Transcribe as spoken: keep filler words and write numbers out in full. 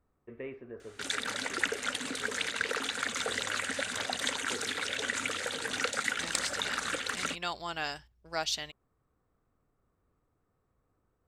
invasiveness of the and you don't want to rush any.